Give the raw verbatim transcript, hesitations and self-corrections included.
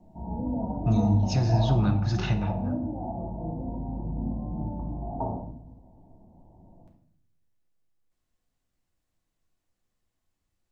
你这样子入门不是太难了？